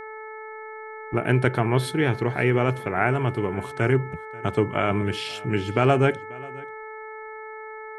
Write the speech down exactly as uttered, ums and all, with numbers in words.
لا، انت كمصري هتروح اي بلد في العالم هتبقى مغترب، هتبقى مش مش بلدك.